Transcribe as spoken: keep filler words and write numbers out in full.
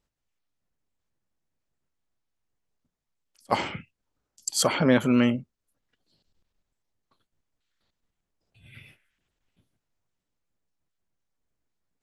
صح. صح مية في المية.